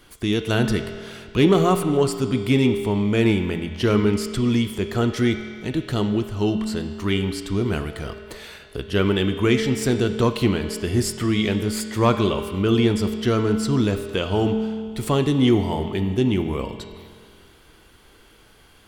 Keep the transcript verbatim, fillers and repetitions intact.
The Atlantic. Bremerhaven was the beginning for many, many Germans to leave their country and to come with hopes and dreams to America. The German Immigration Center documents the history and the struggle of millions of Germans who left their home to find a new home in the New World.